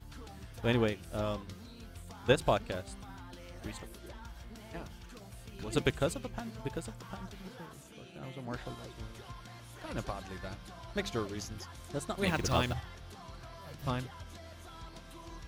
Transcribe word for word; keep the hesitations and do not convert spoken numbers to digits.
So anyway, um, this podcast restarted. Yeah. Was it because of the pan? Because of the pandemic? That was a Marshall. Kind of oddly that. Mixture of reasons. That's not. We had time. Time.